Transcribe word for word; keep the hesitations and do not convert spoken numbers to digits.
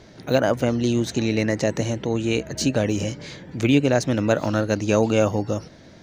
अगर आप family use के लिए लेना चाहते हैं तो ये अच्छी गाड़ी है। वीडियो के लास्ट में नंबर ऑनर का दिया हो गया होगा।